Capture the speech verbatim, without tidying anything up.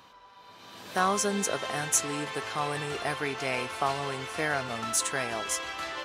Thousands of ants leave the colony every day following pheromones trails.